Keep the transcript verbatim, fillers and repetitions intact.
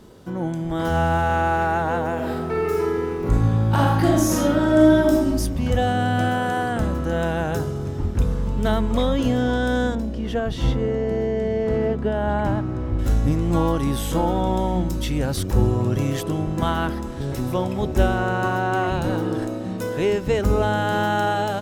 No mar, a canção inspirada na manhã que já chega, e no horizonte as cores do mar vão mudar, revelar